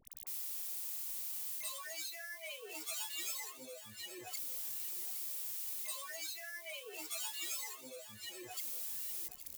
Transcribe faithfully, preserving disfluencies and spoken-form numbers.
What is your name? What is your name?